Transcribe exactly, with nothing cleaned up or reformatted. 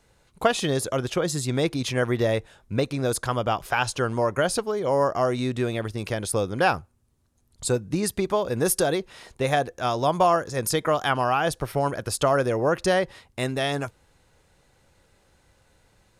Question is, are the choices you make each and every day making those come about faster and more aggressively, or are you doing everything you can to slow them down? So these people in this study, they had uh, lumbar and sacral M R Is performed at the start of their workday, and then